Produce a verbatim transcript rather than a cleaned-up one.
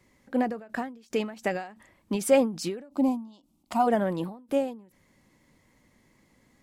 などが管理していましたが、にせんじゅうろくねんにカウラの日本庭園に